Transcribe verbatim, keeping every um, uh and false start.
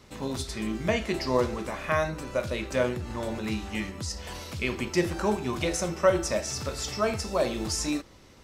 To make a drawing with a hand that they don't normally use. It'll be difficult, you'll get some protests, but straight away you'll see